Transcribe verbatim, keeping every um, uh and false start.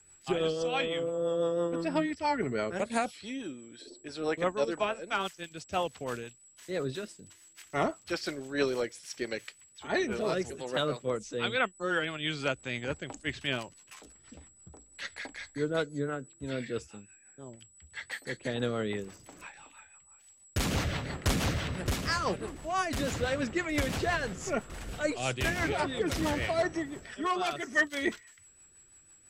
I saw you. What the hell are you talking about? I'm what happened? Confused. Is there like Whoever another was by button? The fountain just teleported. Yeah, it was Justin. Huh? Justin really likes this gimmick. I didn't really like the teleport thing. I'm gonna murder anyone who uses that thing. That thing freaks me out. You're not. You're not. You're not Justin. No. Okay, I know where he is. Ow! Why, Justin? I was giving you a chance. I oh, stared at you. You were, you were looking for me.